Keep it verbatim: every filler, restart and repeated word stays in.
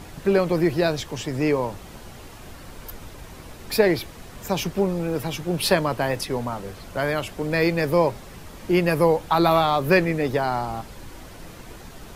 πλέον το δύο χιλιάδες είκοσι δύο, ξέρεις, θα σου πουν, θα σου πουν ψέματα έτσι οι ομάδες. Δηλαδή να σου πούν ναι, είναι εδώ, είναι εδώ, αλλά δεν είναι για...